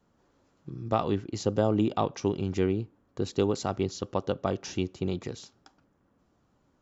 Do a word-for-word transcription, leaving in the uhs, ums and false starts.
but with Isabelle Li out through injury the stalwarts are being supported by three teenagers